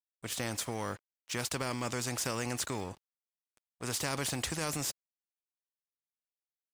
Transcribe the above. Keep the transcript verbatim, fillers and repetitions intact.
which stands for Just About Mothers Excelling in School, was established in two thousand six